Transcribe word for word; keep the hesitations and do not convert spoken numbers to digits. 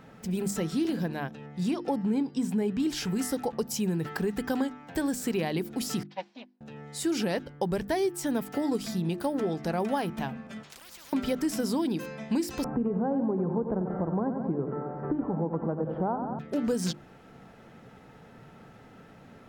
«Твінса Гіллігана» є одним із найбільш високо оцінених критиками телесеріалів усіх часів. Сюжет обертається навколо хіміка Уолтера Уайта. Протягом п'яти сезонів ми спостерігаємо його трансформацію з тихого викладача у безжального